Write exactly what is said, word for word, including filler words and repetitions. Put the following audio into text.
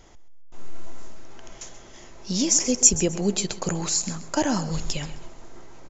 если тебе будет грустно караоке